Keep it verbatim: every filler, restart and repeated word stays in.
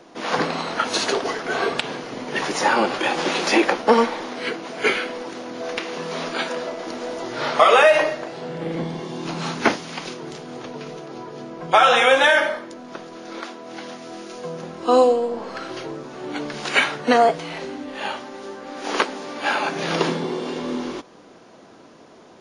Just don't worry about it. If it's Alan and Beth, we can take him. Uh-huh. Harley? Harley, you in there? Oh. Mallet.